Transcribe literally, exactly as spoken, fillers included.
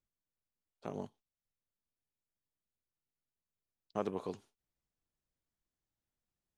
Tamam. Hadi bakalım.